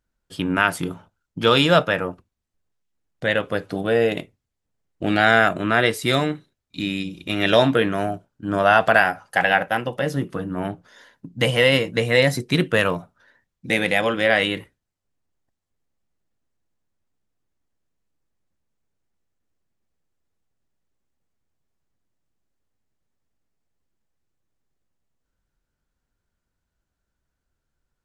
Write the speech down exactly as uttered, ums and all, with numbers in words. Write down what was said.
gimnasio. Yo iba, pero, pero pues tuve una, una lesión y en el hombro y no, no daba para cargar tanto peso y pues no, dejé de, dejé de asistir, pero debería volver a ir.